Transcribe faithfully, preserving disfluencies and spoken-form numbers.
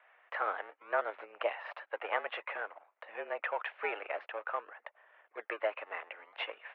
time, none of them guessed that the amateur colonel, to whom they talked freely as to a comrade, would be their commander-in-chief.